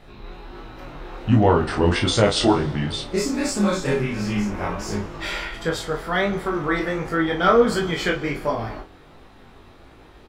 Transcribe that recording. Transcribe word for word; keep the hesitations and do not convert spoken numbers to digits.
You are atrocious at sorting these. Isn't this the most deadly disease in the galaxy? Just refrain from breathing through your nose and you should be fine.